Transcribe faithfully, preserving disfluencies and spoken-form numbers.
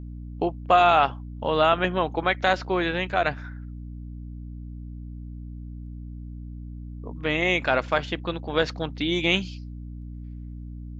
Opa! Olá, meu irmão. Como é que tá as coisas, hein, cara? Tô bem, cara. Faz tempo que eu não converso contigo, hein?